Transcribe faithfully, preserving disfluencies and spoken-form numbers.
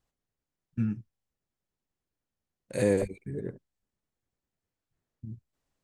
مم. آه،